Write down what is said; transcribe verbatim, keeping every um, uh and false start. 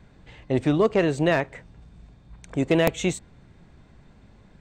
And if you look at his neck, you can actually